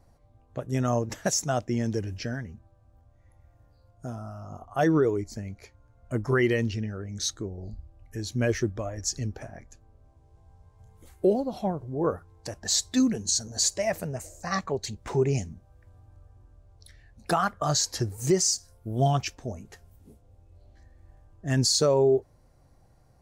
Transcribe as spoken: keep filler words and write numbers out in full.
But, you know, that's not the end of the journey. Uh, I really think a great engineering school is measured by its impact. All the hard work that the students and the staff and the faculty put in got us to this launch point. And so